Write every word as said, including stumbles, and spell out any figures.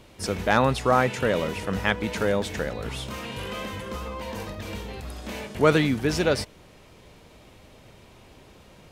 It's a Balance Ride trailers from Happy Trails Trailers. Whether you visit us